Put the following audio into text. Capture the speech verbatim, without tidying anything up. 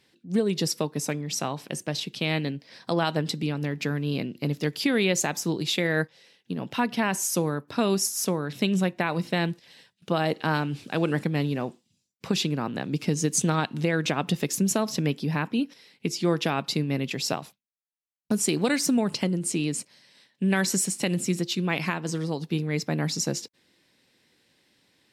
really just focus on yourself as best you can and allow them to be on their journey. And, and if they're curious, absolutely share, you know, podcasts or posts or things like that with them. But um, I wouldn't recommend, you know, pushing it on them because it's not their job to fix themselves to make you happy. It's your job to manage yourself. Let's see. What are some more tendencies, narcissist tendencies that you might have as a result of being raised by narcissists?